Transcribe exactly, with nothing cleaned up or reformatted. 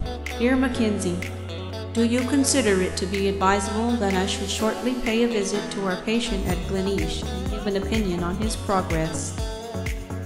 Dear Mackenzie, do you consider it to be advisable that I should shortly pay a visit to our patient at Gleneesh and give an opinion on his progress?